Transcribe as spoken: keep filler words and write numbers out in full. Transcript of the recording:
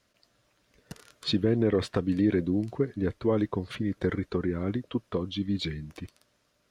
Si vennero a stabilire dunque gli attuali confini territoriali tutt'oggi vigenti.